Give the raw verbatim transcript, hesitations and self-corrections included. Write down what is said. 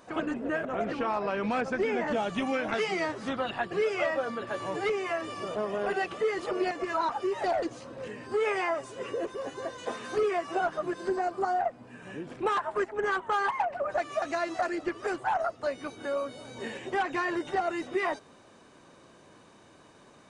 ان شاء الله يوم ما يسجل لك اياه جيبوا لي الحج. جيب الحج. ليش؟ ليش؟ بدك ليش ولادي راح ليش؟ ليش؟ ليش ما خفت من الله؟ ما خفت من الله؟ ولك يا قايل اريد فلوس اعطيك فلوس. يا قايل اريد بيت.